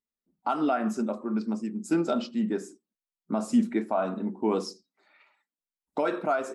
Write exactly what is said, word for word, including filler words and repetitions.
Anleihen sind aufgrund des massiven Zinsanstieges massiv gefallen im Kurs. Goldpreis